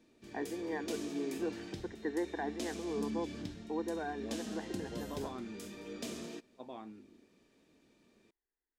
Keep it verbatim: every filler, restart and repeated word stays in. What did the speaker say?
عايزين يعملوا في شباك التذاكر، عايزين يعملوا ايرادات، هو ده بقى الهدف الوحيد من الافلام. طبعا طبعا